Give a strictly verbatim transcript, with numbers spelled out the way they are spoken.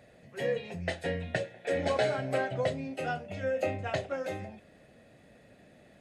Play the beat. Walk on my coming from church with that person.